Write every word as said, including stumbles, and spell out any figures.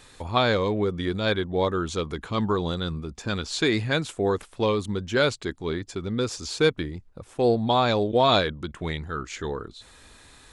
Ohio, with the united waters of the Cumberland and the Tennessee, henceforth flows majestically to the Mississippi, a full mile wide between her shores.